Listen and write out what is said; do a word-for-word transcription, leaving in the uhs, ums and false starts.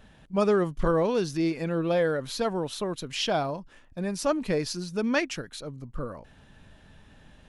Mother of pearl is the inner layer of several sorts of shell, and in some cases the matrix of the pearl.